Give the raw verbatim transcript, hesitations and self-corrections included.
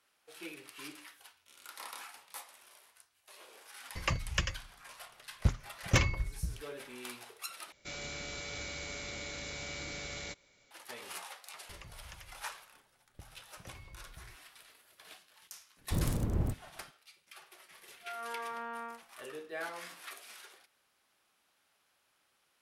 Kegel. This is going to be thing. Edit it down.